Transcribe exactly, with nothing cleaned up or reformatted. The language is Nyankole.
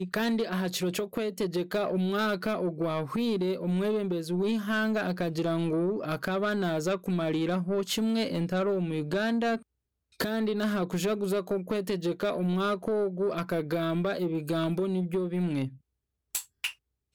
kandi aha kiro ky'okwetegyeka omwaka ogwahwire omwebembezi w'ihanga akagira ngu akaba naza kumaliraho kimwe entaro omu Uganda kandi naha kujaguza ko kwetegyeka omwaka ogu akagamba ebigambo nibyo bimwe.